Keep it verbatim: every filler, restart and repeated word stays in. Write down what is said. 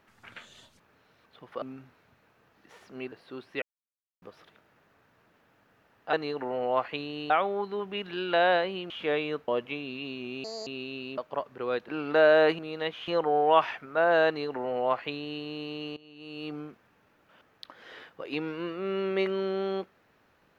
صفا اسم السوسي البصري. الرحيم أعوذ بالله من الشيطان الرجيم. أقرأ برواية الله من الرحمن الرحيم. وإن من